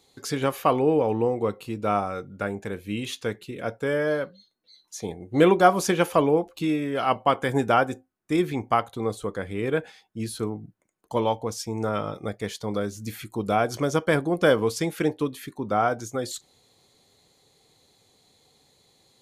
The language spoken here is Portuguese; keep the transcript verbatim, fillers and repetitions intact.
que você já falou ao longo aqui da, da entrevista, que até, sim, em primeiro lugar você já falou que a paternidade teve impacto na sua carreira, isso eu coloco assim na, na questão das dificuldades, mas a pergunta é, você enfrentou dificuldades na escola?